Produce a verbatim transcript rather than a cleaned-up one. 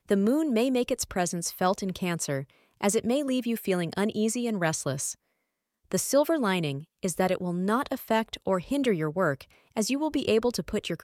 The moon may make its presence felt in Cancer, as it may leave you feeling uneasy and restless. The silver lining is that it will not affect or hinder your work, as you will be able to put your